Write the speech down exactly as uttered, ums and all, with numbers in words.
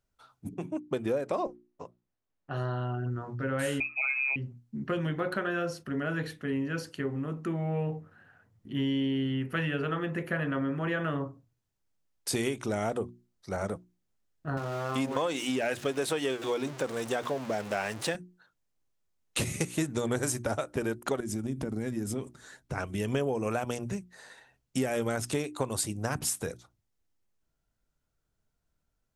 Vendió de todo. Ah, no, pero ahí, pues muy bacano esas primeras experiencias que uno tuvo y pues ya solamente quedan en la memoria, ¿no? Sí, claro, claro. Ah, Y bueno. no, y, y ya después de eso llegó el internet ya con banda ancha, que no necesitaba tener conexión de internet y eso también me voló la mente. Y además que conocí Napster.